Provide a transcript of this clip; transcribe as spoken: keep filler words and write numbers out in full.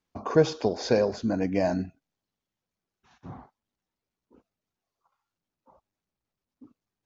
A crystal salesman again.